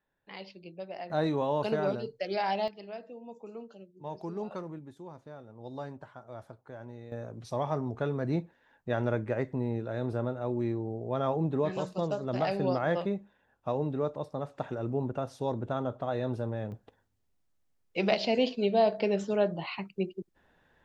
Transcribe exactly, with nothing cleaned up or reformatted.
عايش في جلبابة ابدا. ايوه اه كانوا بيقعدوا فعلا. يتريقوا عليها دلوقتي وهم كلهم كانوا ما هو كلهم بيلبسوها كانوا اصلا. بيلبسوها فعلا والله. انت حق فك يعني. بصراحة المكالمة دي يعني رجعتني لأيام زمان قوي و... وانا هقوم دلوقتي انا اصلا اتبسطت لما قوي اقفل والله. معاكي. هقوم دلوقتي اصلا افتح الالبوم بتاع الصور بتاعنا بتاع ايام زمان. يبقى شاركني بقى بكده صورة تضحكني كده.